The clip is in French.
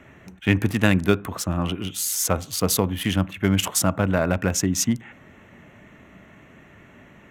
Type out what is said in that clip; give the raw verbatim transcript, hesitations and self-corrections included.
J'ai une petite anecdote pour ça, hein, je je ça ça sort du sujet un petit peu, mais je trouve sympa de la la placer ici.